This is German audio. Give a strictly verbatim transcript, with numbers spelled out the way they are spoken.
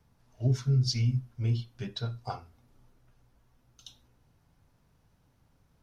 Rufen Sie mich bitte an.